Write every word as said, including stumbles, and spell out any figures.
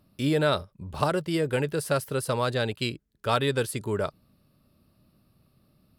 ఈయన భారతీయ గణితశాస్త్ర సమాజానికి కార్యదర్శి కూడా.